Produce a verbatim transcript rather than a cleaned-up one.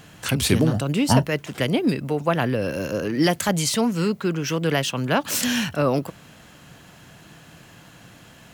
Crêpes, c'est bon. Bien entendu, hein. Ça peut être toute l'année, mais bon, voilà, le, la tradition veut que le jour de la Chandeleur, euh, on